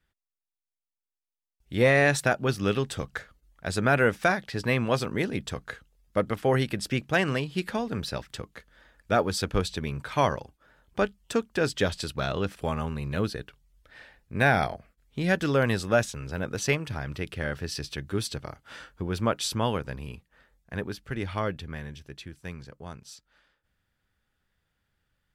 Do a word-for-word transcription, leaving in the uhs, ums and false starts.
Yes, that was little Took. As a matter of fact, his name wasn't really Took, but before he could speak plainly, he called himself Took. That was supposed to mean Carl, but Took does just as well if one only knows it. Now, he had to learn his lessons and at the same time take care of his sister Gustava, who was much smaller than he, and it was pretty hard to manage the two things at once.